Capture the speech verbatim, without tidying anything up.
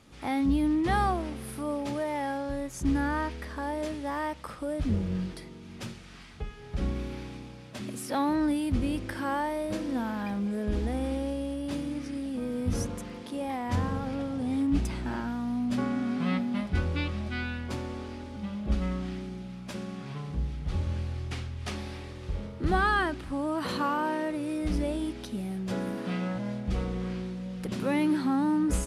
And you know full well it's not 'cause I couldn't. It's only because I'm the laziest gal in town. My poor heart is aching to bring home